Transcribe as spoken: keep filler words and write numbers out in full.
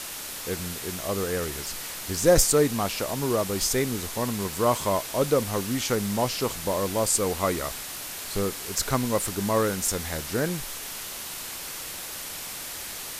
in, in other areas. Adam haya. So it's coming off a Gemara in Sanhedrin.